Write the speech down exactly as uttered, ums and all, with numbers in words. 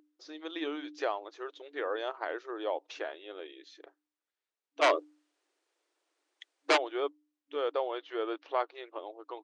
是因为利率降了，其实总体而言还是要便宜了一些。但但我觉得对，但我也觉得 plugin 可能会更